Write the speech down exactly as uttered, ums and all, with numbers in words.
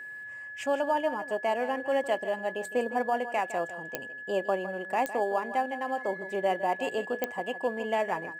ষোলো বলে মাত্র তেরো রান করে চতুরঙ্গা ডি সিলভার বলে ক্যাচ আউট হন তিনি। এরপর ইমরুল কায়েস ও ওয়ান ডাউনে নামা তৌহিদ হৃদয়ের ব্যাটে এগোতে থাকে কুমিল্লার রানের